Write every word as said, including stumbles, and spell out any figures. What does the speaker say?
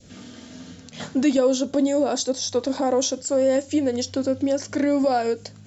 да я уже поняла что что-то хорошее цоя и афина они что-то от меня скрывают